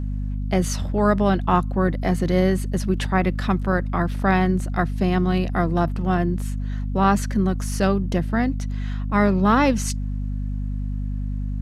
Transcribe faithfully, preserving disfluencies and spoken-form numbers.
as horrible and awkward as it is, as we try to comfort our friends, our family, our loved ones, loss can look so different. Our lives